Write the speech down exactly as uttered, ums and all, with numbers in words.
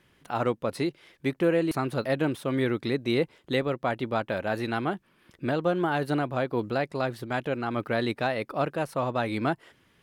आरोपपछि भिक्टोरियाली सांसद एडम सोम्यरुकले दिए लेबर पार्टीबाट राजीनामा। मेलबर्नमा आयोजना भएको ब्ल्याक लाइभ्स म्याटर नामक र्यालीका एक अर्का सहभागीमा